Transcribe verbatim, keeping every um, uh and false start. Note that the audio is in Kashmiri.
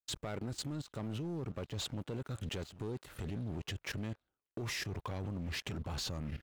پرنس منز کمزور بچس متعلق اکھ جذبٲتی فلم وچھتھ چھ مےٚ اوٚش رُکاوُن مشکل باسان۔